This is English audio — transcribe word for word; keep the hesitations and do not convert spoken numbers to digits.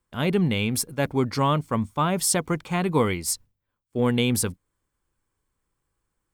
item names that were drawn from five separate categories. Four names of